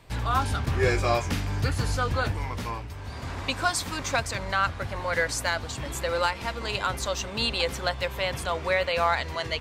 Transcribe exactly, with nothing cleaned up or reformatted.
Awesome. Yeah, it's awesome. This is so good. Oh my God. Because food trucks are not brick and mortar establishments, they rely heavily on social media to let their fans know where they are and when they